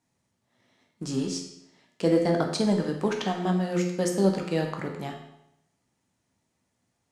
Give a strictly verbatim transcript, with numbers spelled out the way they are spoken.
Dziś, kiedy ten odcinek wypuszczam, mamy już dwudziestego drugiego grudnia.